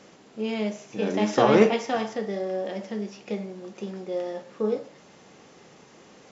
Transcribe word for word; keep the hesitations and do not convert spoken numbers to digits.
yes yes I saw I saw I saw the I saw the chicken eating the food